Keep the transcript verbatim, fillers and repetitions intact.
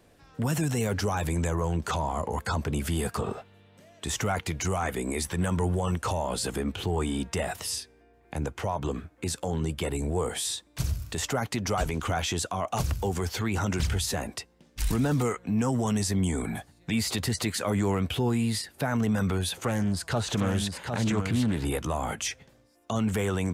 Whether they are driving their own car or company vehicle, distracted driving is the number one cause of employee deaths, and the problem is only getting worse. Distracted driving crashes are up over three hundred percent. Remember, no one is immune. These statistics are your employees, family members, friends, customers, friends, customers, and your community at large. Unveiling